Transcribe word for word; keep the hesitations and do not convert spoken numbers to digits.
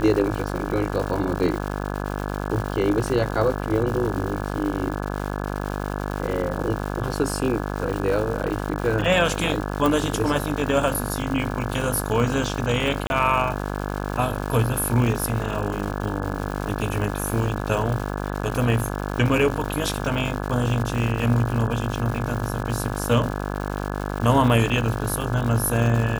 a demonstração de onde aquela forma veio. Porque aí você acaba criando meio que é, um, um raciocínio por trás dela, aí fica... É, eu acho que aí, quando a gente começa a entender o raciocínio e o porquê das coisas, acho que daí é que a, a coisa flui, assim, né? O, o entendimento flui, então... Eu também demorei um pouquinho, acho que também quando a gente é muito novo a gente não tem tanta essa percepção. Não a maioria das pessoas, né? Mas é...